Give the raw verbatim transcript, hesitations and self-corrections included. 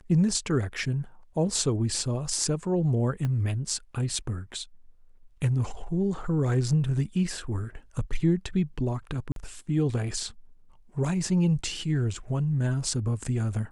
In this direction also we saw several more immense icebergs, and the whole horizon to the eastward appeared to be blocked up with field ice, rising in tiers one mass above the other.